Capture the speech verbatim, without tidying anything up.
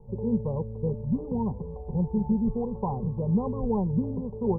Info that you want. M C T V forty-five is the number one media source.